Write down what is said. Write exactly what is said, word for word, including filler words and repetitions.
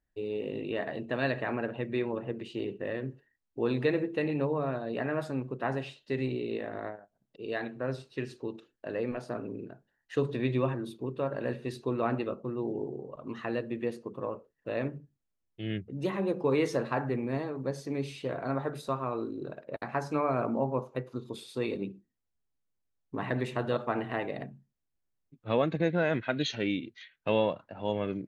إيه يعني انت مالك يا عم، انا بحب ايه وما بحبش ايه، فاهم؟ والجانب التاني ان هو يعني انا مثلا كنت عايز اشتري آه، يعني كنت عايز اشتري سكوتر، الاقي مثلا شفت فيديو واحد للسكوتر، الاقي الفيس كله عندي بقى كله محلات بيبيع سكوترات، فاهم؟ امم. دي حاجة كويسة لحد ما، بس مش أنا ما بحبش صراحة ال- يعني حاسس إن هو مؤفر في حتة الخصوصية دي، ما أحبش حد يعرف عني حاجة يعني. هو انت كده كده يعني محدش هي هو هو ما